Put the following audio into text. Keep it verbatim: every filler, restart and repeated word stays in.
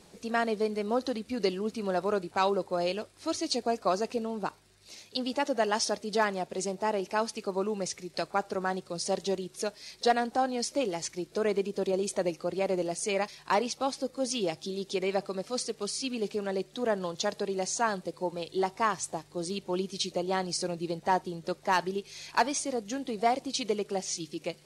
Timane vende molto di più dell'ultimo lavoro di Paulo Coelho, forse c'è qualcosa che non va. Invitato dall'Asso Artigiani a presentare il caustico volume scritto a quattro mani con Sergio Rizzo, Gianantonio Stella, scrittore ed editorialista del Corriere della Sera, ha risposto così a chi gli chiedeva come fosse possibile che una lettura non certo rilassante come La casta, così i politici italiani sono diventati intoccabili, avesse raggiunto i vertici delle classifiche.